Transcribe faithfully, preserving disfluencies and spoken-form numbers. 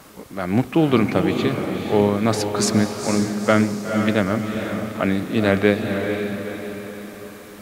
Ben mutlu olurum tabii ki. O nasip kısmet, onu ben bilemem. Hani ileride